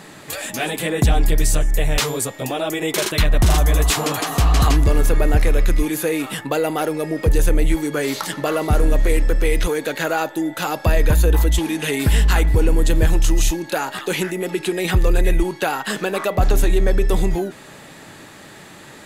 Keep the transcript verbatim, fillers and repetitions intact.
मैंने खेले जान के भी सट्टे हैं रोज, अब तो मना भी नहीं करते, कहते पागल छोड़। हम दोनों से बना के रख दूरी सही, बल्ला मारूंगा मुंह पर जैसे मैं यूवी भाई, बल्ला मारूंगा पेट पे पेट होएगा खराब, तू खा पाएगा सिर्फ चूरी दही। हाइक बोले मुझे मैं हूँ ट्रू शूटर, तो हिंदी में भी क्यों नहीं हम दोनों ने लूटा, मैंने कहा बातों सही मैं भी तो हूँ भू।